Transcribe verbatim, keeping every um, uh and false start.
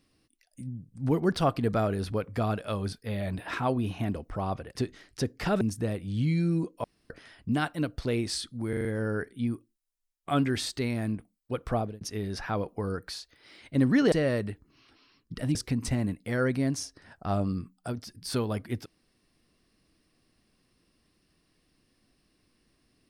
what we're talking about is what God owes and how we handle providence. To, to covet that you are not in a place where you understand what providence is, how it works. And it really said, I think it's content and arrogance. Um, so like it's